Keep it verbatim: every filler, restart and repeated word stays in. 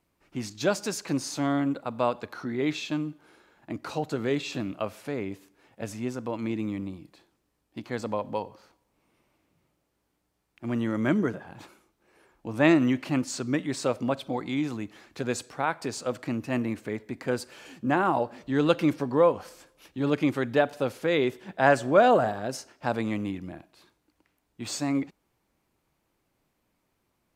He's just as concerned about the creation and cultivation of faith as he is about meeting your need. He cares about both. And when you remember that, well, then you can submit yourself much more easily to this practice of contending faith, because now you're looking for growth. You're looking for depth of faith as well as having your need met. You're saying,